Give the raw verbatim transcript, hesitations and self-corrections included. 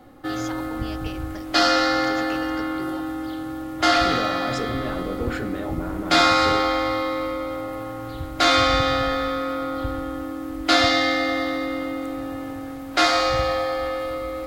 比小峰也给的就是给的更多。是的，而且他们两个都是没有妈妈的。